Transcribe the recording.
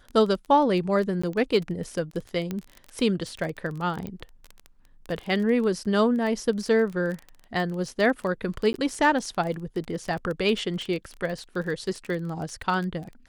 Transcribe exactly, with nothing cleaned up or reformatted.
though the folly more than the wickedness of the thing seemed to strike her mind. But Henry was no nice observer, and was therefore completely satisfied with the disapprobation she expressed for her sister-in-law's conduct.